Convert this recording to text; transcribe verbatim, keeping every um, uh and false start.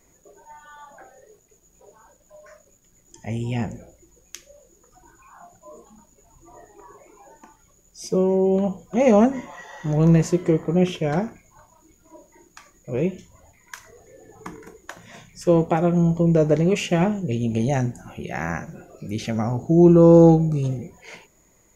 Ayan. So, ngayon, mukhang na-secure ko na siya. Okay. So, parang kung dadaling ko siya, ganyan-ganyan. Ayan. Hindi siya mahuhulog.